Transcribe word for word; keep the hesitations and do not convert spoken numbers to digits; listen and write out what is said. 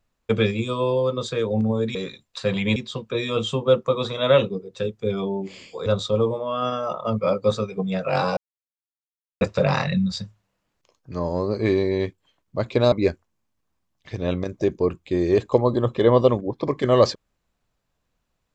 he pedido, no sé, un Uber Eats, eh, se limita un pedido del súper para cocinar algo, ¿cachai? Pero eran solo como a, a- a cosas de comida rara, restaurantes, no sé. No, eh, más que nada, pía, generalmente porque es como que nos queremos dar un gusto porque no lo hacemos.